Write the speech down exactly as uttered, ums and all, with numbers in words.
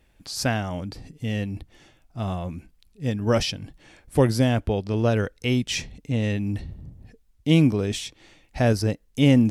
sound in um, in Russian. For example, the letter H in English has an N